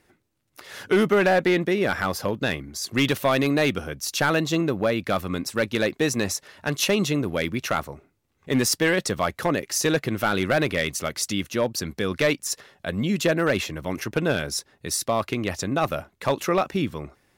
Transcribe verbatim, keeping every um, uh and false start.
Uber and Airbnb are household names, redefining neighbourhoods, challenging the way governments regulate business, and changing the way we travel. In the spirit of iconic Silicon Valley renegades like Steve Jobs and Bill Gates, a new generation of entrepreneurs is sparking yet another cultural upheaval